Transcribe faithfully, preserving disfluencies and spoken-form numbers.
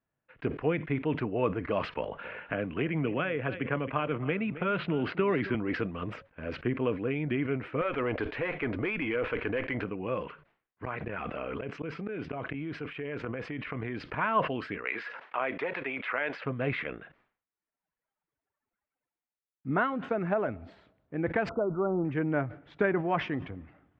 to point people toward the gospel, and leading the way has become a part of many personal stories in recent months as people have leaned even further into tech and media for connecting to the world. Right now, though, let's listen as Doctor Youssef shares a message from his powerful series, Identity Transformation. Mount Saint Helens in the Cascade Range in the state of Washington